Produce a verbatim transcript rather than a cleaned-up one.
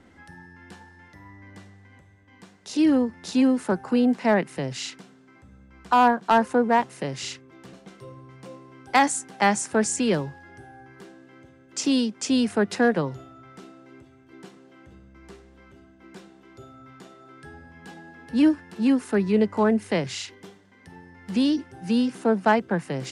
Q, Q for queen parrotfish. R, R for ratfish. S, S for seal. T, T for turtle. U, U for unicorn fish. V, V for viperfish.